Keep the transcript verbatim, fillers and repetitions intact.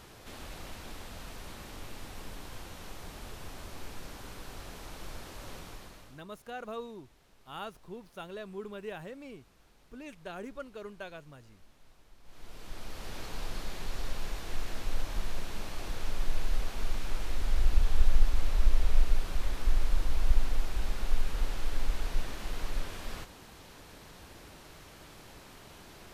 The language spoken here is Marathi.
नमस्कार भाऊ. आज खूप चांगल्या मूडमध्ये आहे मी. प्लीज दाढी पण करून टाक आज माझी.